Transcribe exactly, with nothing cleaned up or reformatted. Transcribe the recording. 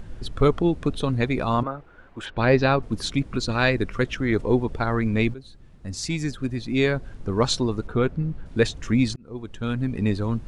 As Purple puts on heavy armor, who spies out with sleepless eye the treachery of overpowering neighbors, and seizes with his ear the rustle of the curtain, lest treason overturn him in his own